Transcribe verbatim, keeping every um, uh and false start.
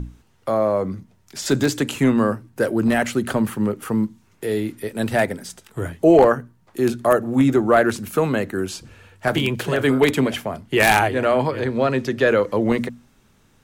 um, sadistic humor that would naturally come from a, from a, an antagonist? Right. Or is are we, the writers and filmmakers, having, having way too much fun? Yeah. You yeah, know, yeah. and wanting to get a, a wink